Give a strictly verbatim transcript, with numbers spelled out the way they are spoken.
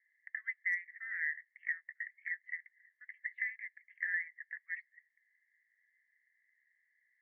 Going very far, the alchemist answered, looking straight into the eyes of the horseman.